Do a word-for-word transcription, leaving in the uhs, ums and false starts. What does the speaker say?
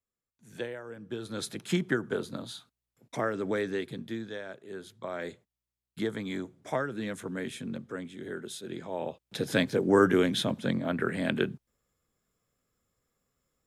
they are in business to keep your business. Part of the way they can do that is by giving you part of the information that brings you here to City Hall to think that we're doing something underhanded